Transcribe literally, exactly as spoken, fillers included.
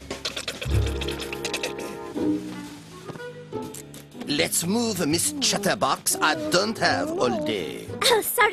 Let's move Miss Chatterbox. I don't have all day. Oh, sorry.